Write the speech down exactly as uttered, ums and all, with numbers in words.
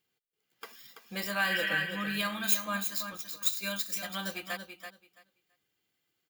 Més avall de Canmuri hi ha unes quantes construccions que semblen habitatges.